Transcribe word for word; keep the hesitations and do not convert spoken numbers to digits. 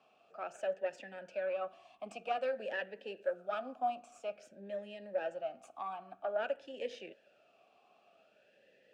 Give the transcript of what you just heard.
across southwestern Ontario, and together we advocate for one point six million residents on a lot of key issues.